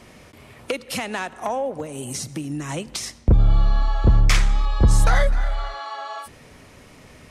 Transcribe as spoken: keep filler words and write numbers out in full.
It cannot always be night. Sir.